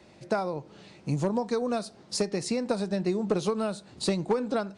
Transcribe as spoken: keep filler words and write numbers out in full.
El Estado informó que unas setecientas setenta y una personas se encuentran